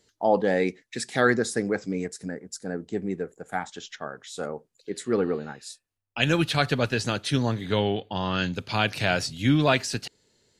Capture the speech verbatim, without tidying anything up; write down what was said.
all day. Just carry this thing with me. It's gonna it's gonna give me the, the fastest charge. So it's really, really nice. I know we talked about this not too long ago on the podcast. You like Satechi